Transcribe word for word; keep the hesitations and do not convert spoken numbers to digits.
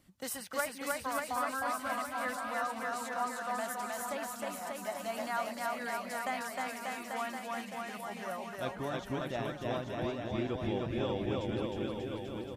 This is great news for farmers, and it appears well with stronger domestic safety that they now experience thanks to one big beautiful bill. Of course, with that one big beautiful bill, which was